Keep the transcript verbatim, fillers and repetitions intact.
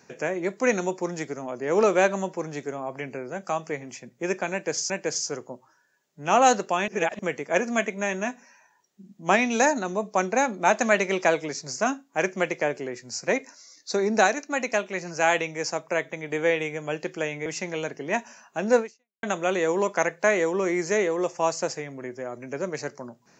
எப்படி நம்ம புரிஞ்சுக்கிறோம், அது எவ்வளவு வேகமா புரிஞ்சுக்கிறோம் அப்படின்றதுதான் காம்ப்ரிஹென்ஷன். இதுக்கான டெஸ்ட் டெஸ்ட் இருக்கும். நாலாவது பாயிண்ட் அரித்மெட்டிக். அரித்மெட்டிக்னா என்ன? மைண்ட்ல நம்ம பண்ற மேத்தமேட்டிக்கல் கால்குலேஷன்ஸ் தான் அரித்மெட்டிக் கால்குலேஷன்ஸ், ரைட்? ஸோ இந்த arithmetic calculations adding, subtracting, dividing, multiplying விஷயங்கள்லாம் இருக்கு இல்லையா, அந்த விஷயம் நம்மளால எவ்வளோ கரெக்டாக, எவ்வளோ ஈஸியாக, எவ்வளோ ஃபாஸ்ட்டாக செய்ய முடியுது அப்படின்றத மெஷர் பண்ணும்.